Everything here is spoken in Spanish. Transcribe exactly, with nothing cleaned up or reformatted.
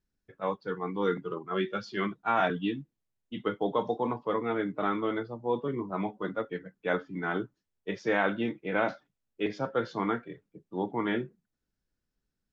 estaba observando dentro de una habitación a alguien y pues poco a poco nos fueron adentrando en esa foto y nos damos cuenta que, que al final ese alguien era esa persona que, que estuvo con él